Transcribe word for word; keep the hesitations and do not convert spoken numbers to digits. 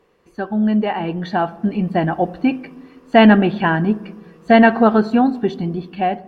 Verbesserungen der Eigenschaften in seiner Optik, seiner Mechanik, seiner Korrosionsbeständigkeit